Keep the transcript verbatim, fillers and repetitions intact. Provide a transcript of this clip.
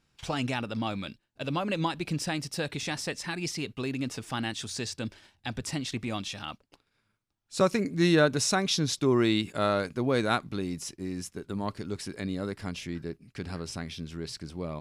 playing out at the moment? At the moment, it might be contained to Turkish assets. How do you see it bleeding into the financial system and potentially beyond, Shahab? So I think the uh, the sanction story, uh, the way that bleeds is that the market looks at any other country that could have a sanctions risk as well.